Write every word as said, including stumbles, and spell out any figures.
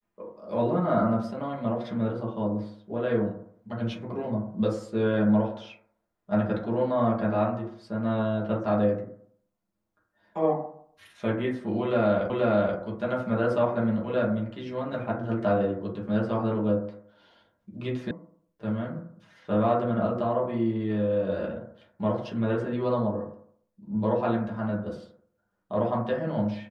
والله انا انا في ثانوي ما رحتش المدرسه خالص ولا يوم، ما كانش في كورونا بس آه، ما رحتش. انا كانت كورونا كانت عندي في سنه تالتة اعدادي. اه. فجيت في اولى اولى كنت انا في مدرسه واحده من اولى من كي جي واحد لحد تالتة اعدادي، كنت في مدرسه واحده لغات. جيت في تمام. فبعد ما نقلت عربي آه، ما رحتش المدرسه دي ولا مره. بروح على الامتحانات بس، اروح امتحن وامشي.